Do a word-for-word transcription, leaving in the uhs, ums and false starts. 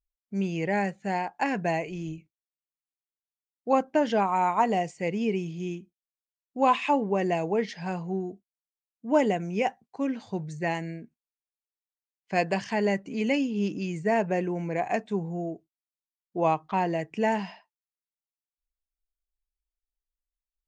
ميراث آبائي. واضطجع على سريره وحول وجهه ولم يأكل خبزا، فدخلت إليه إيزابل امرأته وقالت له: